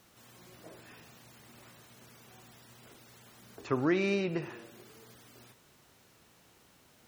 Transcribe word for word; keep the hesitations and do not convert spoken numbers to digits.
to read